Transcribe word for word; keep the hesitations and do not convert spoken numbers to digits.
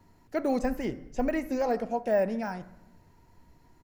ก็ดูฉันสิฉันไม่ได้ซื้ออะไรก็เพราะแกนี่ไง